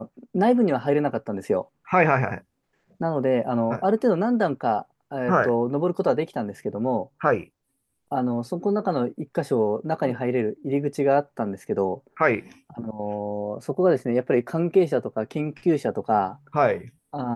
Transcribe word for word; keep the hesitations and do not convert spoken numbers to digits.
内部には入れなかったんですよ。はいはいはい。なので、あの、はい。ある程度何段か、えーはい。と、登ることはできたんですけども、はい。あの、そこの中の一箇所、中に入れる入り口があったんですけど、はい。あのーそこがですね、やっぱり関係者とか研究者とか、はい。あ